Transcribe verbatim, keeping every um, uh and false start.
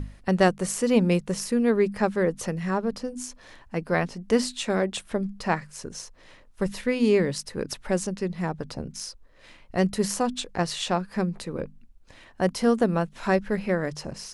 and that the city may the sooner recover its inhabitants, I grant a discharge from taxes for three years to its present inhabitants, and to such as shall come to it, until the month Hyperheretus,